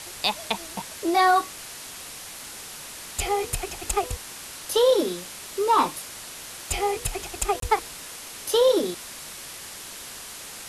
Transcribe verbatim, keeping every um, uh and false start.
Nope. T. Net. T.